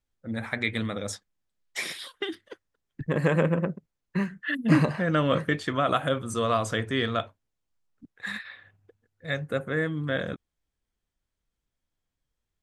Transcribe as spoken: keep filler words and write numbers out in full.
بنحجج المدرسة. هنا ما وقفتش بقى لا حفظ ولا عصايتين، لا. انت فاهم.